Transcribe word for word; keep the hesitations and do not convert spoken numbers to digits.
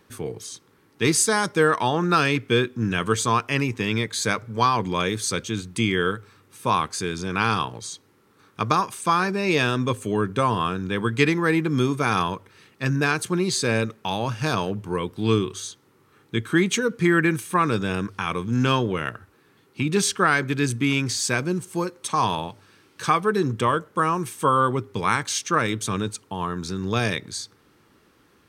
rifles. They sat there all night but never saw anything except wildlife such as deer, foxes, and owls. About five a.m. before dawn, they were getting ready to move out, and that's when he said all hell broke loose. The creature appeared in front of them out of nowhere. He described it as being seven foot tall, covered in dark brown fur with black stripes on its arms and legs.